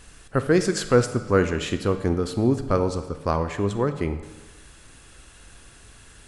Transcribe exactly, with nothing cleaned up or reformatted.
Her face expressed the pleasure she took in the smooth petals of the flower she was working.